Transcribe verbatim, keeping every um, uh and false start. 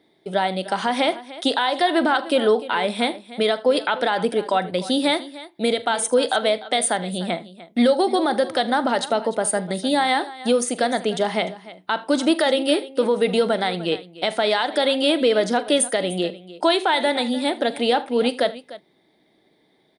राय ने कहा है कि आयकर विभाग के लोग आए हैं, मेरा कोई आपराधिक रिकॉर्ड नहीं है, मेरे पास कोई अवैध पैसा नहीं है। लोगों को मदद करना भाजपा को पसंद नहीं आया, ये उसी का नतीजा है। आप कुछ भी करेंगे तो वो वीडियो बनाएंगे, एफ आई आर करेंगे, बेवजह केस करेंगे, कोई फायदा नहीं है, प्रक्रिया पूरी कर